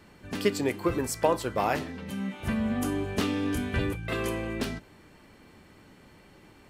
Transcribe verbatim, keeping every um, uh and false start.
Kitchen equipment sponsored by